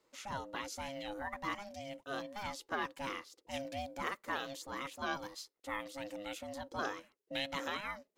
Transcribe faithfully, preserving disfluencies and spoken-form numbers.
show by saying you heard about Indeed on this podcast. Indeed.com slash lawless. Terms and conditions apply. Need to hire?